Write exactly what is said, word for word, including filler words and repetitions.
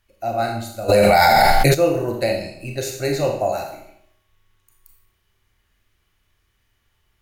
abans de l'R H és el ruteni i després el pal·ladi.